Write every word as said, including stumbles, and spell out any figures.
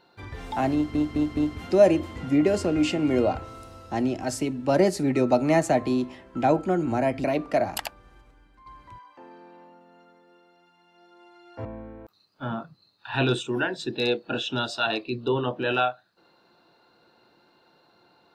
आणि त्वरित video solution मिळवा आणि असे बरेच व्हिडिओ बघण्यासाठी डाऊटनॉट मराठी सबस्क्राइब करा। हॅलो स्टुडंट्स, इथे प्रश्न असा आहे की दोन आपल्याला